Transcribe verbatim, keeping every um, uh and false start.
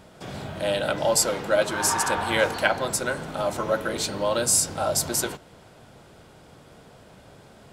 And I'm also a graduate assistant here at the Kaplan Center uh, for Recreation and Wellness, uh, specifically